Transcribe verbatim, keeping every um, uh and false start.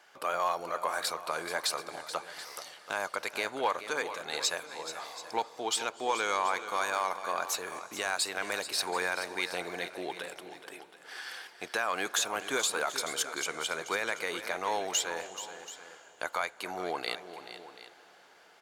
tai aamuna kahdeksalta tai yhdeksältä, mutta nämä, jotka tekee vuorotöitä, niin se voi loppuu siinä puoliyön aikaa ja alkaa, että se jää siinä, meilläkin se voi jäädä viisikymmentäkuusi tuntia. Niin tämä on yksi sellainen työssäjaksamiskysymys, eli kun eläkeikä nousee ja kaikki muu, niin